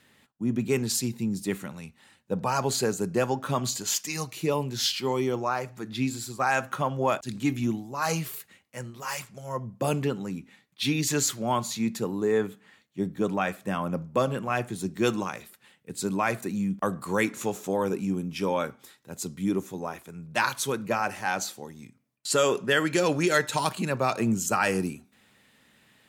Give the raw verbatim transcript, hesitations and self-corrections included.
we begin to see things differently. The Bible says the devil comes to steal, kill, and destroy your life. But Jesus says, I have come what? To give you life and life more abundantly. Jesus wants you to live your good life now. An abundant life is a good life. It's a life that you are grateful for, that you enjoy. That's a beautiful life. And that's what God has for you. So there we go. We are talking about anxiety.